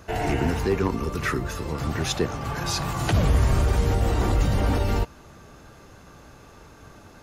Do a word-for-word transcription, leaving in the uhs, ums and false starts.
even if they don't know the truth or understand the risk.